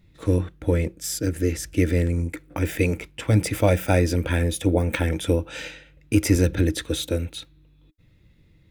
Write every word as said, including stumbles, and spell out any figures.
core points of this, giving, I think, twenty-five thousand pounds to one council. It is a political stunt.